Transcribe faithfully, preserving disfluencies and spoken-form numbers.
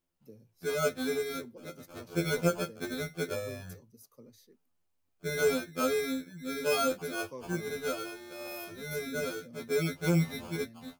the whatever scholarship the weight of the scholarship. So